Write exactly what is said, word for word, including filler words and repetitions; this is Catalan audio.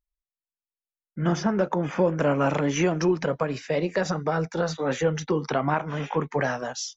No s'han de confondre les regions ultraperifèriques amb altres regions d'ultramar no incorporades.